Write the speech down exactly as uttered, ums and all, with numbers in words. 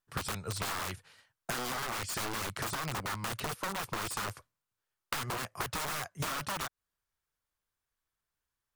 presenters live, and you always say, yeah, because I'm the one making fun of myself. I mean, I do that, yeah, I do that.